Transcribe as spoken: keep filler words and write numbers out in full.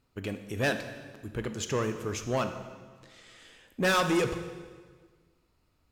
Again, event. We pick up the story at verse one. Now the